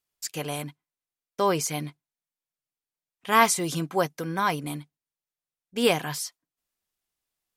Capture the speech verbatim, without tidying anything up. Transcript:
askeleen, toisen, rääsyihin puettu nainen, vieras.